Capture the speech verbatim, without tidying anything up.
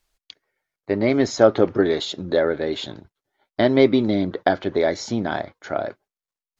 The name is Celto-British in derivation, and may be named after the Iceni tribe.